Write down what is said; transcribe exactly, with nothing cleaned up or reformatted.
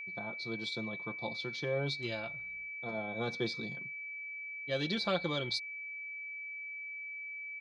that, so they're just in like repulsor chairs. Yeah. Uh, and that's basically him. Yeah, they do talk about him